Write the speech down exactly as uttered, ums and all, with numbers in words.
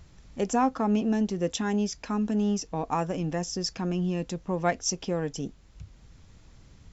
It's our commitment to the Chinese companies or other investors coming here to provide security.